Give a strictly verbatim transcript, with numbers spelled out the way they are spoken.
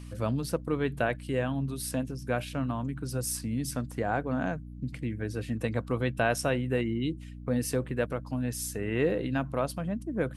Vamos aproveitar que é um dos centros gastronômicos assim, Santiago, né? Incríveis. A gente tem que aproveitar essa ida aí, conhecer o que der para conhecer e na próxima a gente vê o